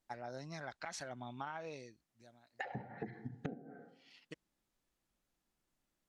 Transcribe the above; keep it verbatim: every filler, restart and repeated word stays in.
a la dueña de la casa, la mamá de, de, de